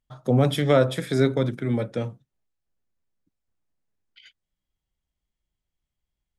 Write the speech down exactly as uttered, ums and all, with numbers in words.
Comment tu vas? Tu faisais quoi depuis le matin?